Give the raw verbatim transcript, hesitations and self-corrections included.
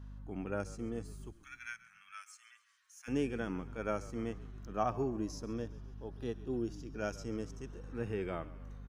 कुंभ राशि में, शुक्र ग्रह धनु राशि में, शनि ग्रह मकर राशि में, राहु वृषभ में और केतु वृश्चिक राशि में स्थित रहेगा।